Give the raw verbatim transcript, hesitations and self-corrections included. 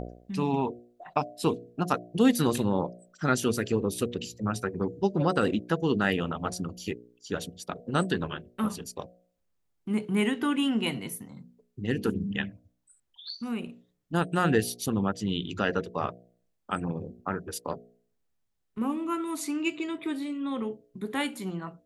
うん。と、あ、そう、なんかドイツのその話を先ほどちょっと聞きましたけど、僕まだ行ったことないような街の気、気がしました。なんという名前の街あ、ですか？ね、ネルトリンゲンですね。ネルトリンゲン。はい。な、なんでその街に行かれたとか、あの、あるんですか？漫画の「進撃の巨人」のろ舞台地になっ